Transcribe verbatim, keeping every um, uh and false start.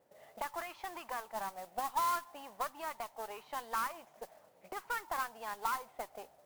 decoration की गल करा मैं, बहुत ही वधिया डेकोरेशन, लाइट्स डिफरेंट तरह दी लाइट्स इत्थे